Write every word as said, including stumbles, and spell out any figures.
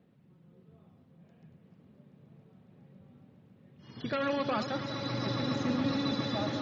কি কারণে ও তো আসা